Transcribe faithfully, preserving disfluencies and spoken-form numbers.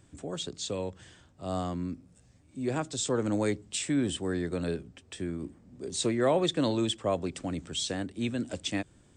enforce it. So um, you have to sort of, in a way, choose where you're going to, to so you're always going to lose probably twenty percent, even a chance.